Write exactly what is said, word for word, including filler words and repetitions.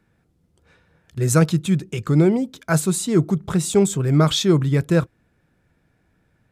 Les inquiétudes économiques associées aux coups de pression sur les marchés obligataires